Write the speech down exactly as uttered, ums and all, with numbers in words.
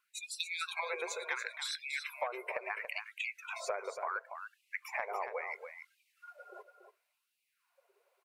Oh, this is just a huge, fun, kinetic energy to decide the park. I cannot wait.